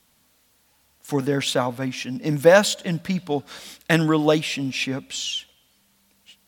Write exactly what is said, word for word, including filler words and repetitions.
for their salvation. Invest in people and relationships.